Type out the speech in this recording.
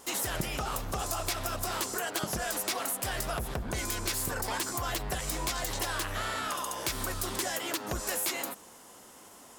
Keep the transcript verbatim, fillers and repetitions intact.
Десятый Ба-ба-ба-ба-ба. Продолжаем сбор скальпов. Мими, Мистер Мак, Мальта и Мальта. Мы тут горим, будто семь.